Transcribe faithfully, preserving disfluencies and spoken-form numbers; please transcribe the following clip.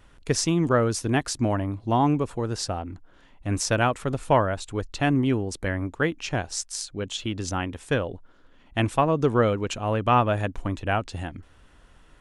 Cassim rose the next morning long before the sun, and set out for the forest with ten mules bearing great chests, which he designed to fill, and followed the road which Ali Baba had pointed out to him.